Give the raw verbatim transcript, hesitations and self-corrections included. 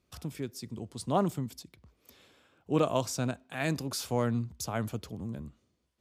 achtundvierzig und Opus neunundfünfzig oder auch seine eindrucksvollen Psalmvertonungen.